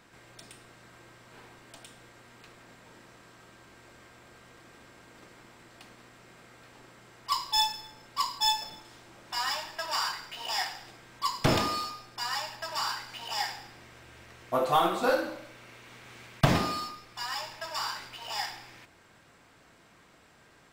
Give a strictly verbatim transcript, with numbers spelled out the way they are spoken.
What time is it?